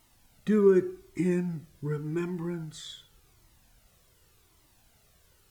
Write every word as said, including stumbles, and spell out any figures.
Do it in remembrance